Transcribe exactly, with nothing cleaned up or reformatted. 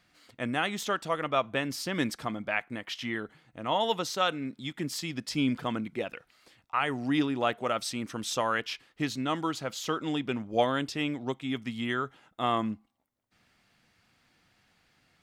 And now you start talking about Ben Simmons coming back next year, and all of a sudden, you can see the team coming together. I really like what I've seen from Saric. His numbers have certainly been warranting Rookie of the Year. Um,